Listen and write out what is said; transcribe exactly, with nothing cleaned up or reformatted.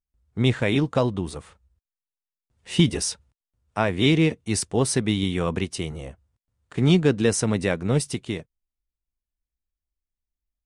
Михаил Колдузов. Фидес. О вере и способе ее обретения. Книга для самодиагностики.